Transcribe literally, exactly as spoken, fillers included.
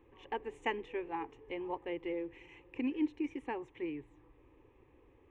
at the centre of that in what they do. Can you introduce yourselves, please?